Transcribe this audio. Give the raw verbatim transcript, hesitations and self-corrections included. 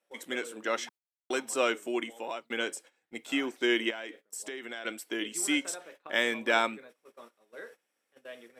Six minutes from Josh. Bledsoe, forty-five minutes. Nikhil, thirty-eight. Stephen Adams, thirty-six. And um,